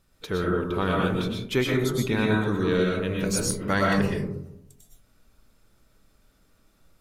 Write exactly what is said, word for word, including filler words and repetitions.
To retirement, Jacobs began a career in investment banking.